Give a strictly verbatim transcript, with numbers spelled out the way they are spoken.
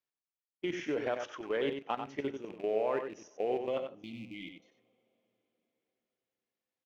if you have to wait until the war is over, we need.